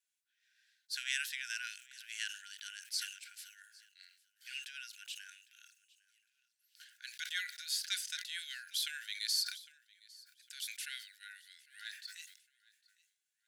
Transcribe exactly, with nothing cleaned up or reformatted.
So we had to figure that out because we hadn't really done it so much before. We don't do it as much now, but... And but your, the stuff that you are serving is... It doesn't travel very well, right? It,